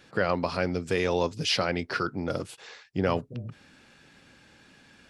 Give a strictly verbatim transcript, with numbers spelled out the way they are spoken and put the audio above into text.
ground behind the veil of the shiny curtain of, you know,